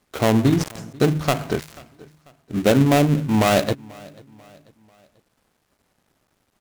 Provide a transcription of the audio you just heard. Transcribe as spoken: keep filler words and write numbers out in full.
Kombis sind praktisch, wenn man mal